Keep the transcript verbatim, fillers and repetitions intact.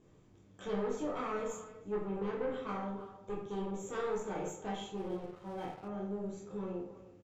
Close your eyes. You remember how the game sounds like, especially when you collect or lose coin.